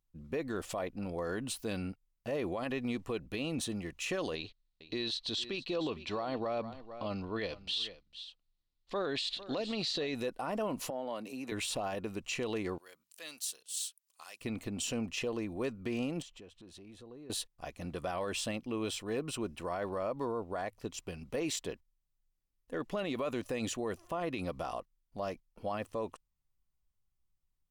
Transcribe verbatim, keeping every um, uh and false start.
Bigger fightin' words than, hey, why didn't you put beans in your chili, is to speak ill of dry rub on ribs. First, let me say that I don't fall on either side of the chili or rib fences. I can consume chili with beans just as easily as I can devour Saint Louis ribs with dry rub or a rack that's been basted. There are plenty of other things worth fighting about, like why folks